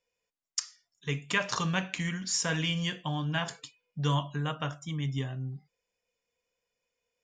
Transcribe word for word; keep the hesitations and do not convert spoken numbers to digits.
Les quatre macules s'alignent en arc dans la partie médiane.